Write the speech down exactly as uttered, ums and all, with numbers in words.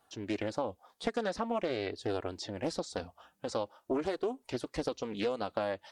준비를 해서 최근에 삼월에 저희가 런칭을 했었어요. 그래서 올해도 계속해서 좀 이어나갈